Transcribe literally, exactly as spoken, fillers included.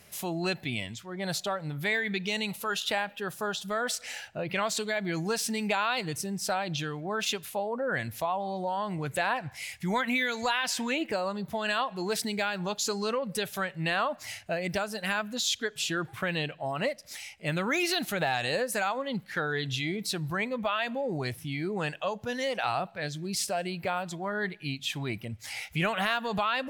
Philippians. We're going to start in the very beginning, first chapter, first verse. Uh, you can also grab your listening guide that's inside your worship folder and follow along with that. If you weren't here last week, uh, let me point out the listening guide looks a little different now. Uh, it doesn't have the scripture printed on it. And the reason for that is that I want to encourage you to bring a Bible with you and open it up as we study God's word each week. And if you don't have a Bible,